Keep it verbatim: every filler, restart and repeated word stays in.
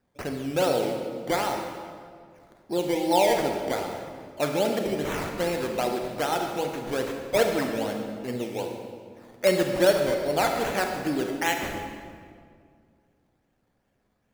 to know God. Well, the laws of God are going to be the standard by which God is going to judge everyone in the world. And the judgment will not just have to do with action,